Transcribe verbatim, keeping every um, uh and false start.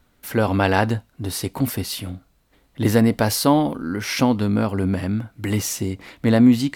Fleur malade de ses confessions. Les années passant, le chant demeure le même, blessé, mais la musique